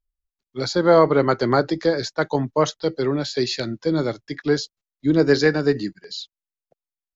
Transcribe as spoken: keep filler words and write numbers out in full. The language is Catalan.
La seva obra matemàtica està composta per una seixantena d'articles i una desena de llibres.